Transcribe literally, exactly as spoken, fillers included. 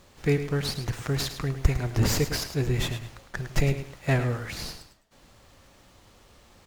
Papers in the first printing of the sixth edition contained errors.